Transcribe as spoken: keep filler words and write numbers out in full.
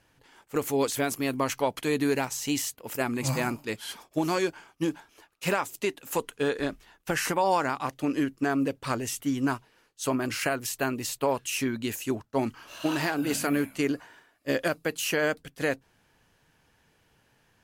för att få svensk medborgarskap, då är du rasist och främlingsfientlig. Hon har ju nu kraftigt fått äh, försvara att hon utnämnde Palestina som en självständig stat tjugo fjorton. Hon hänvisar nu till äh, öppet köp,